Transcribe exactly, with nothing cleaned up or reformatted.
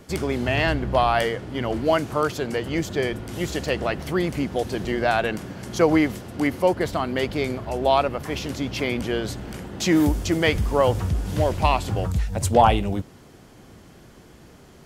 Basically manned by, you know, one person that used to used to take like three people to do that. And so we've we've focused on making a lot of efficiency changes to to make growth more possible. That's why, you know, we